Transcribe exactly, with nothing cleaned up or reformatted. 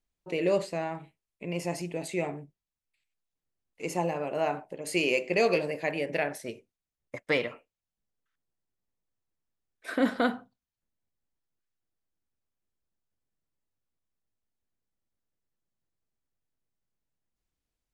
cautelosa en esa situación. Esa es la verdad. Pero sí, eh, creo que los dejaría entrar, sí. Espero.